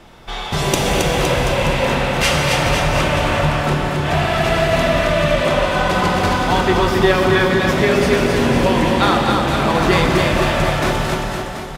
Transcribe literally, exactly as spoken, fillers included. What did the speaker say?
People see their skills,